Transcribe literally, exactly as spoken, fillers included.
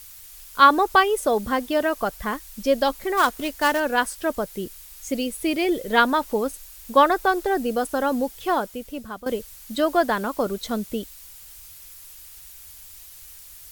ଆମ ପାଇଁ ସୌଭାଗ୍ୟର କଥା ଯେ ଦକ୍ଷିଣ ଆଫ୍ରିକାର ରାଷ୍ଟ୍ରପତି ଶ୍ରୀ ସିରିଲ୍ ରାମାଫୋସ୍ ଗଣତନ୍ତ୍ର ଦିବସର ମୁଖ୍ୟ ଅତିଥି ଭାବରେ ଯୋଗଦାନ କରୁଛନ୍ତି ।